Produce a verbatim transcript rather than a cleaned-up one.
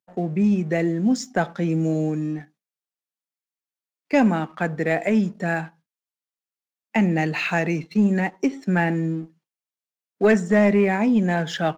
أبيد المستقيمون. كما قد رأيت أن الحارثين إثماً والزارعين شاقون